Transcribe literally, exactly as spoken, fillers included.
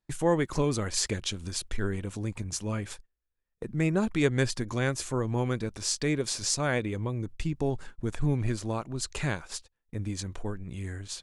Before we close our sketch of this period of Lincoln's life, it may not be amiss to glance for a moment at the state of society among the people with whom his lot was cast in these important years.